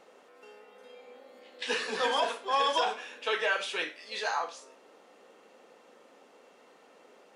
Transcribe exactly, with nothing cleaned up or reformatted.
Come on, try, try to get up straight. Use your abs.